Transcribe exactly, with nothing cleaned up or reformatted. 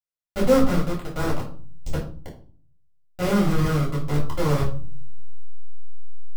I don't know much about it.